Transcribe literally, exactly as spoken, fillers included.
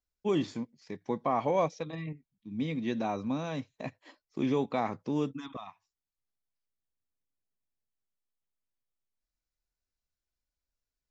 Ui, você você foi pra roça, né? Domingo, dia das mães, sujou o carro todo, né, Márcio?